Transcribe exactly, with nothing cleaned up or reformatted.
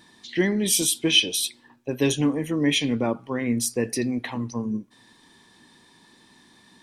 Extremely suspicious that there's no information about brains that didn't come from